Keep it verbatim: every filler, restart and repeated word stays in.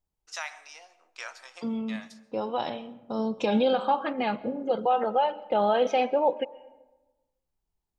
tranh đi á, kiểu thế. Ừ, Yeah. kiểu vậy. Ừ, kiểu như là khó khăn nào cũng vượt qua được á. Trời ơi, xem cái bộ phim